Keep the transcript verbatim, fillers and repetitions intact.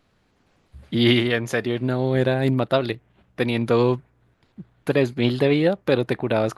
Y en serio no era inmatable, teniendo tres mil de vida, pero te curabas